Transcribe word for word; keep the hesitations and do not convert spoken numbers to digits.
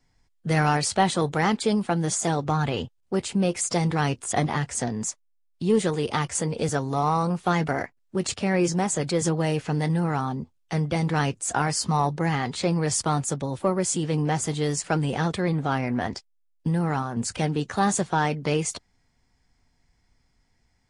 There are special branching from the cell body, which makes dendrites and axons. Usually axon is a long fiber, which carries messages away from the neuron, and dendrites are small branching responsible for receiving messages from the outer environment. Neurons can be classified based